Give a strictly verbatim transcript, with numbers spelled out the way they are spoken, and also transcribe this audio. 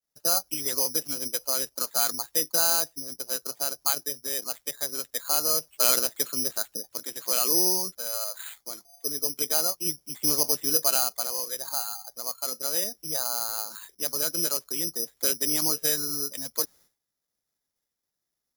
y de golpe nos empezó a destrozar macetas, nos empezó a destrozar partes de las tejas de los tejados. La verdad es que fue un desastre, porque se fue la luz, eh, bueno, fue muy complicado y hicimos lo posible para, para volver a, a trabajar otra vez y a, y a poder atender a los clientes. Pero teníamos el, en el puerto